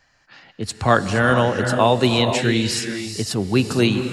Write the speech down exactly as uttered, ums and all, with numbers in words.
It's part journal. It's all the entries. It's a weekly